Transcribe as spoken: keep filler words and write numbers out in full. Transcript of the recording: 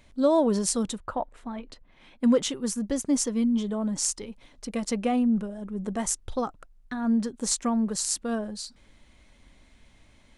Law was a sort of cockfight, in which it was the business of injured honesty to get a game bird with the best pluck and the strongest spurs.